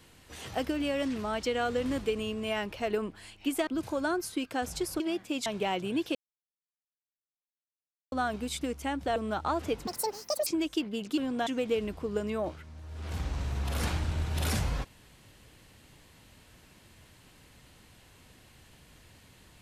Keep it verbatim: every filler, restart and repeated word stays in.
Aguilar'ın maceralarını deneyimleyen Callum, gizemli olan suikastçı ve tecrüben geldiğini olan güçlü Templar'ını alt etmek için içindeki bilgi oyunlar tecrübelerini kullanıyor.